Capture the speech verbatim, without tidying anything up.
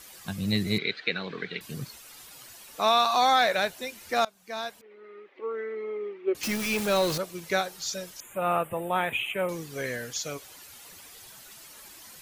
I mean, it, it's getting a little ridiculous. Uh, all right, I think I've gotten through the few emails that we've gotten since uh, the last show there. So